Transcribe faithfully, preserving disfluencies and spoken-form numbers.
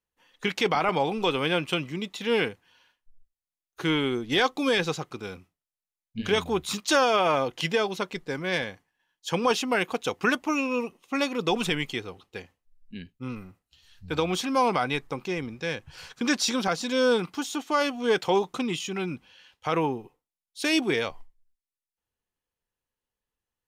그렇게 말아먹은 거죠. 왜냐면 전 유니티를 그 예약 구매해서 샀거든. 음. 그래갖고 진짜 기대하고 샀기 때문에 정말 실망이 컸죠. 블랙 플래그를 너무 재밌게 해서 그때. 음. 음. 근데 너무 실망을 많이 했던 게임인데, 근데 지금 사실은 플스오의 더 큰 이슈는 바로 세이브예요.